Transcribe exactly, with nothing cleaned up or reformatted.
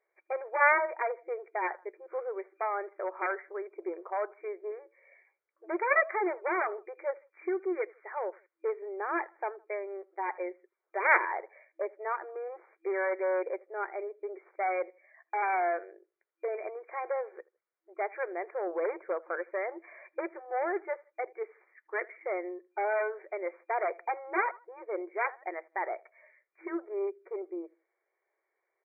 And why I think that the people who respond so harshly to being called chuggy, they got it kind of wrong, because chuggy itself is not something that is bad. It's not mean-spirited. It's not anything said um, in any kind of detrimental way to a person. It's more just a description of an aesthetic, and not even just an aesthetic. Chuggy can be